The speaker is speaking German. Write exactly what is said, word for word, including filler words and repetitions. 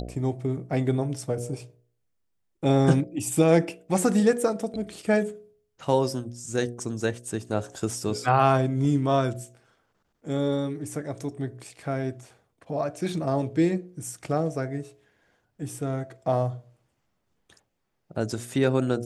Konstantinopel eingenommen, das weiß ich. Ähm, ich sag, was war die letzte Antwortmöglichkeit? tausendsechsundsechzig nach Christus. Nein, niemals. Ähm, ich sag Antwortmöglichkeit. Boah, zwischen A und B ist klar, sage ich. Ich sag A. Also vierhundert